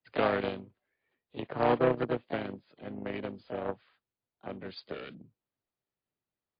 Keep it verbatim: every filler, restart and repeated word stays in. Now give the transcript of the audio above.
garden, he called over the fence and made himself understood.